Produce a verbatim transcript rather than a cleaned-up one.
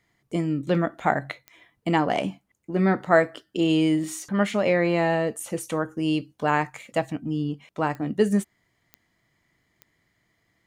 in Leimert Park in L A. Leimert Park is a commercial area. It's historically Black, definitely Black-owned business.